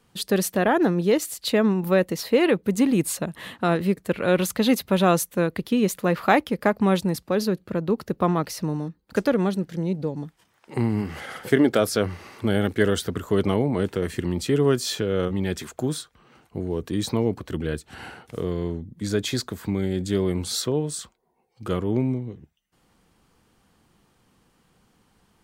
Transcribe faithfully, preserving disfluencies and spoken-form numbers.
что ресторанам есть чем в этой сфере поделиться. Виктор, расскажите, пожалуйста, какие есть лайфхаки, как можно использовать продукты по максимуму, которые можно применить дома? Ферментация. Наверное, первое, что приходит на ум, это ферментировать, менять их вкус, вот, и снова употреблять. Из очистков мы делаем соус, гарум,